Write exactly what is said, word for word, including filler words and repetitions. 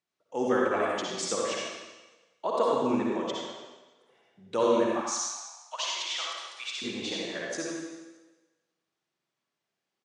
Overdrive, czyli sto trzy. Oto ogólny podział. Dolny pas osiemdziesiąt dwieście pięćdziesiąt herców,